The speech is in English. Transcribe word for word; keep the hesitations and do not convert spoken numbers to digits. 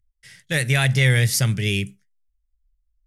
look, the idea of somebody